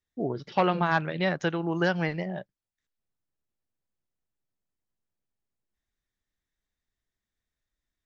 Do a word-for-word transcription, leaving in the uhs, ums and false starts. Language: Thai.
โอ้โหจะทรมานไหมเนี่ยจะดูรู้เรื่องไหมเนี่ย